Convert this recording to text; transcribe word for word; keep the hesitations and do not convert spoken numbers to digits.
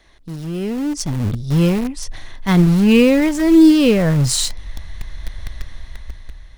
Years and years and years and years.